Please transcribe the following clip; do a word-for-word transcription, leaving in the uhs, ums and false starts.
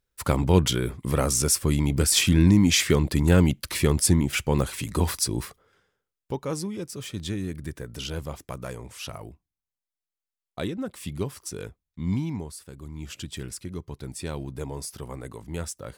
W Kambodży, wraz ze swoimi bezsilnymi świątyniami tkwiącymi w szponach figowców, pokazuje, co się dzieje, gdy te drzewa wpadają w szał. A jednak figowce, mimo swego niszczycielskiego potencjału demonstrowanego w miastach,